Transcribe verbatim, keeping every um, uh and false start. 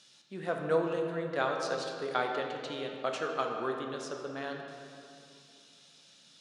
You have no lingering doubts as to the identity and utter unworthiness of the man?